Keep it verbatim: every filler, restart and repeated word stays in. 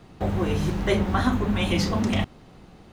โอ้โหเต็มมากคุณเมย์ช่วงเนี้ย